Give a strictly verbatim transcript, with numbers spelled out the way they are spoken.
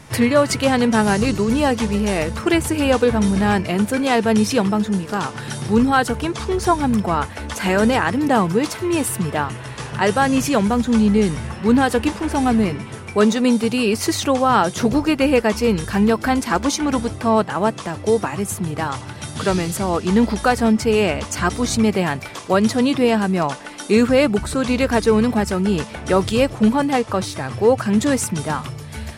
들려지게 하는 방안을 논의하기 위해 토레스 해협을 방문한 앤서니 알바니지 연방 총리가 문화적인 풍성함과 자연의 아름다움을 찬미했습니다. 알바니지 연방 총리는 문화적인 풍성함은 원주민들이 스스로와 조국에 대해 가진 강력한 자부심으로부터 나왔다고 말했습니다. 그러면서 이는 국가 전체의 자부심에 대한 원천이 돼야 하며 의회의 목소리를 가져오는 과정이 여기에 공헌할 것이라고 강조했습니다.